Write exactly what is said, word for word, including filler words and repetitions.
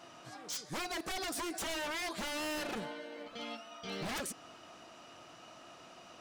¿Dónde están los hinchas de Boca?